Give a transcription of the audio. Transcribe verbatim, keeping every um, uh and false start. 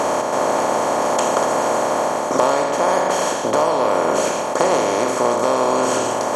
My tax dollars pay for those